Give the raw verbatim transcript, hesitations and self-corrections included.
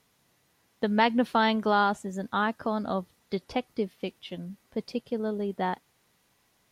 The magnifying glass is an icon of detective fiction, particularly that.